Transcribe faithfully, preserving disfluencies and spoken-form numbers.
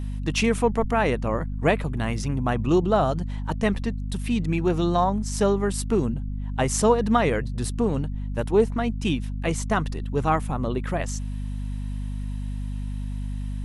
The cheerful proprietor, recognizing my blue blood, attempted to feed me with a long silver spoon. I so admired the spoon that with my teeth I stamped it with our family crest.